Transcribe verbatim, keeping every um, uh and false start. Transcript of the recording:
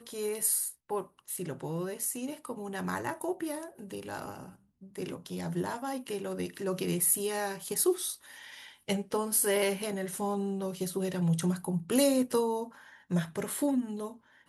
que es, por, si lo puedo decir, es como una mala copia de la, de lo que hablaba y que lo, de, lo que decía Jesús. Entonces, en el fondo, Jesús era mucho más completo, más profundo.